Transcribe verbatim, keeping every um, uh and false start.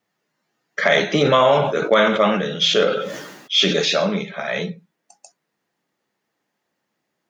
凯蒂猫的官方人设是个小女孩。